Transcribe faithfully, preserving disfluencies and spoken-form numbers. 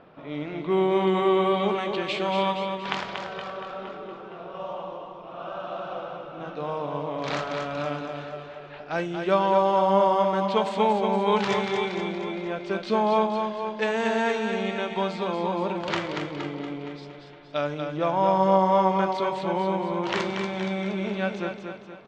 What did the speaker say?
این گونه که شد ندارد ایام طفولیت تو عین بزرگیست ایام طفولیت